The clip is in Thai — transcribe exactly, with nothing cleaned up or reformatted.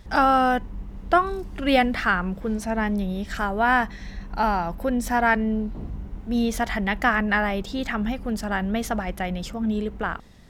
เอ่อต้องเรียนถามคุณสรัญอย่างนี้ค่ะว่าเอ่อคุณสรัญมีสถานการณ์อะไรที่ทำให้คุณสรัญไม่สบายใจในช่วงนี้หรือเปล่า